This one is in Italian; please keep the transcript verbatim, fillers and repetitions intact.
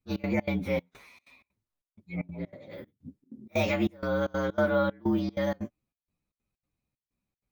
praticamente eh, capito, loro lui